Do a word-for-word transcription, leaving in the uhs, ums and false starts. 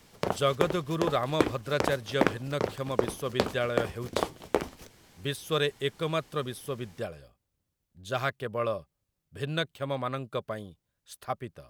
ଜଗଦଗୁରୁ ରାମଭଦ୍ରାଚାର୍ଯ୍ୟ ଭିନ୍ନକ୍ଷମ ବିଶ୍ୱବିଦ୍ୟାଳୟ ହେଉଛି ବିଶ୍ୱରେ ଏକମାତ୍ର ବିଶ୍ୱବିଦ୍ୟାଳୟ ଯାହା କେବଳ ଭିନ୍ନକ୍ଷମମାନଙ୍କ ପାଇଁ ସ୍ଥାପିତ ।